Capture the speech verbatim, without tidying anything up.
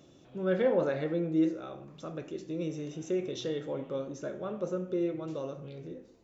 no my friend was like having this um some package thing he say he say can share with four people it's like one person pay one dollar something is it